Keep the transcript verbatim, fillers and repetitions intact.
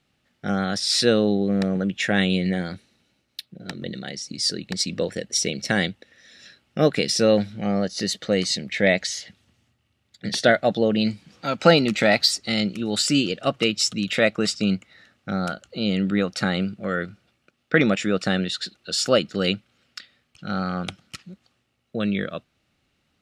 Uh, so uh, let me try and uh, uh, minimize these so you can see both at the same time. Okay, so uh, let's just play some tracks and start uploading, uh, playing new tracks, and you will see it updates the track listing uh, in real time, or pretty much real time. There's a slight delay um, when you're up